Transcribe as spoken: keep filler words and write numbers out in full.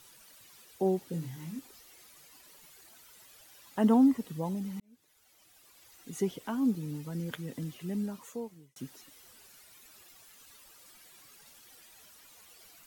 openheid en ongedwongenheid zich aandienen wanneer je een glimlach voor je ziet.